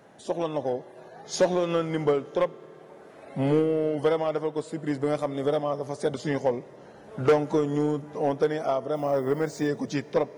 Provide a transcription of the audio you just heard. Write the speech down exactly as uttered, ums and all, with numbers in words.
soxla na ko soxla na ndimbal trop mu vraiment defal ko surprise bi nga xam ni vraiment dafa sedd suñu xol donc ñu on tenait à vraiment remercier ko ci trop.